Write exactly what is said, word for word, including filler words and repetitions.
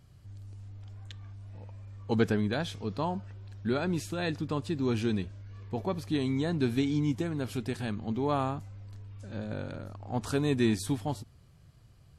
Au Beth Amikdash, au temple, le Ham Israël tout entier doit jeûner. Pourquoi? Parce qu'il y a une yann de ve'initem nafshotechem. On doit euh, entraîner des souffrances